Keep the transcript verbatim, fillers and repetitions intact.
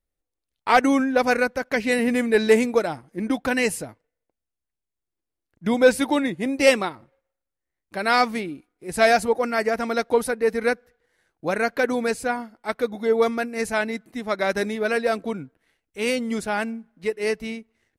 Aduun lafarratti akka isheen hin himne illee hin godha, hin dukkaneessa. Duumessi kun hin deema. Kanaaf Isaayaas boqonnaa jaatama lakkoofsa saddeet irratti warra akka duumessaa akka gugeewwan man'ee isaaniitti fagaatanii balali'an kun eenyu isaan jedheeti